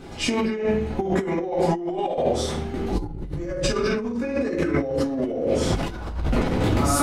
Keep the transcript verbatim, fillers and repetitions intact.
Children who can walk through walls. We have children who think they can walk through walls.